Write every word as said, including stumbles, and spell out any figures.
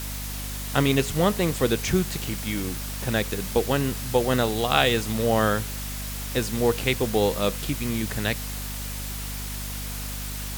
I mean, it's one thing for the truth to keep you connected, but when but when a lie is more is more capable of keeping you connected